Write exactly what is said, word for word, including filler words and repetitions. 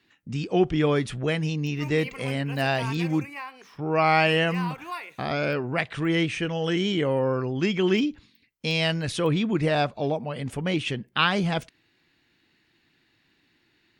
the opioids when he needed it, and uh, he would try them uh, recreationally or legally, and so he would have a lot more information. I have